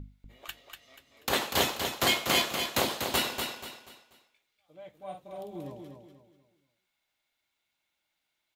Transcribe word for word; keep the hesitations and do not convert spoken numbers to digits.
tre quattro uno